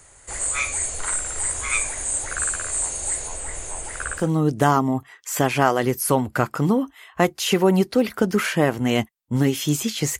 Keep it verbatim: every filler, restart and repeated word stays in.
Даму сажала лицом к окну, отчего не только душевные, но и физические